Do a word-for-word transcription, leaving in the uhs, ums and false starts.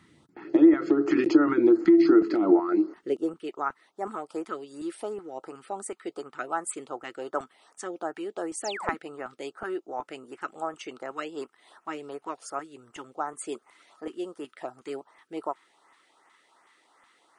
Any effort to determine the future of Taiwan. 酈英傑話：任何企圖以非和平方式決定台灣前途嘅舉動，就代表對西太平洋地區和平以及安全嘅威脅，為美國所嚴重關切。酈英傑強調，美國